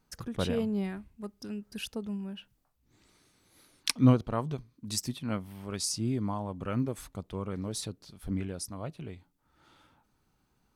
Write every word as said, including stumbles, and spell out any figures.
Исключение. Вот ты что думаешь? Ну, это правда. Действительно, в России мало брендов, которые носят фамилии основателей.